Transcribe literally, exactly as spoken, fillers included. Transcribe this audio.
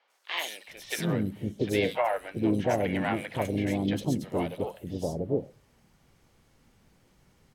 and considerate to the environment, not travelling around the country just to provide a voice.